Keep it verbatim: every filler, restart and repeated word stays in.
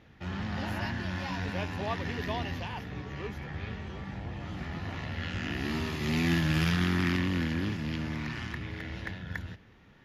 That's why, but he was on his ass, but he was boosting.